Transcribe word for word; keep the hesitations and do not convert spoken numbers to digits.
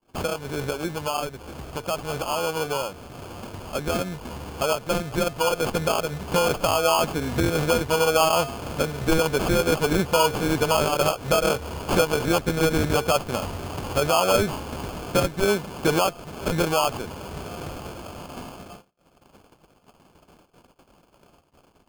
services that we provide for customers all over the world. Again, I got thanks to for this and that and tourist dialogue to do this ready for a little while and be able to share this with these folks so you can learn how to better service your community and your customers. As always, thank you, good luck, and good watching.